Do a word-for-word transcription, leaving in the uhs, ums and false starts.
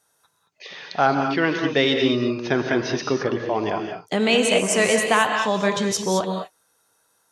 I'm currently based in San Francisco, California. Amazing. So is that Holberton School